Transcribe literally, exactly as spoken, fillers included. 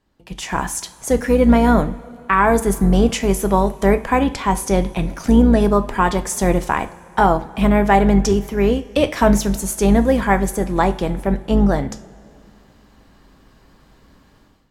could trust, so I created my own. Ours is made traceable, third-party tested, and clean label project certified. Oh, and our vitamin D three, it comes from sustainably harvested lichen from England.